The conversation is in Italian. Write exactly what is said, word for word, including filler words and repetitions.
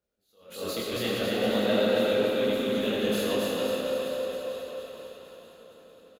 Si presenta come modello di rifuggire del sosta.